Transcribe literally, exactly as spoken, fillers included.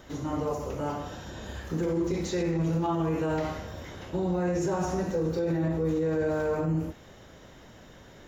Zna dosta da, da utiče i možda malo i da ovaj, zasmeta u toj nekoj